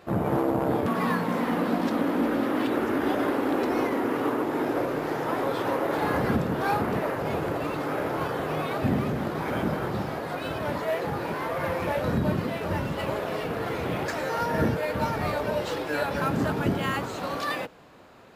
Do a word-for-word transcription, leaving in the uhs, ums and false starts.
House at my dad's shoulder.